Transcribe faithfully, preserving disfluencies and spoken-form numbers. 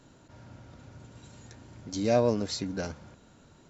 дьявол навсегда